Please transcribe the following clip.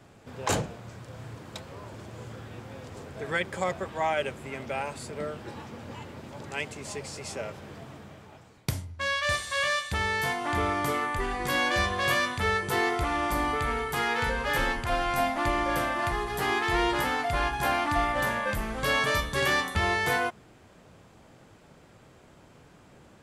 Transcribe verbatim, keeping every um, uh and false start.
And, uh, the red carpet ride of the Ambassador, nineteen sixty-seven.